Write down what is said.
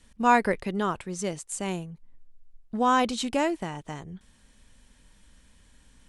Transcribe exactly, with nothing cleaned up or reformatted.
Margaret could not resist saying, "Why did you go there, then?"